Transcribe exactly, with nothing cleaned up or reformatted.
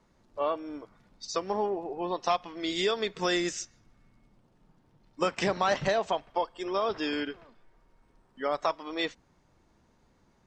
Um, someone who, who's on top of me, heal me, please. Look at my health, I'm fucking low, dude. You're on top of me.